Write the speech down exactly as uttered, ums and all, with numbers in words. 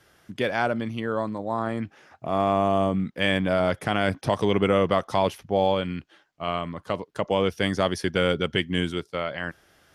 get Adam in here on the line um, and uh, kind of talk a little bit about college football and um, a couple couple other things. Obviously, the the big news with uh, Aaron